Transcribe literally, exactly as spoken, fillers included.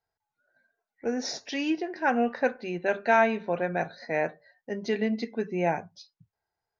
Roedd y stryd yng nghanol Caerdydd ar gau fore Mercher yn dilyn digwyddiad.